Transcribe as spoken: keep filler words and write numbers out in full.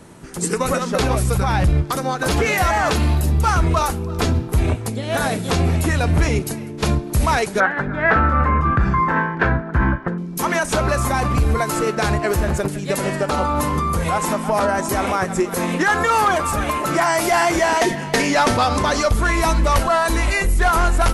See what them just said. I don't want them to hear. Bamba. Hey, Killer B. My God. I'm here to bless God people and save down inheritance and feed them and lift them up. That's the far as the Almighty. You knew it. Yeah, yeah, yeah. Me and Bamba, you're free and the world is yours.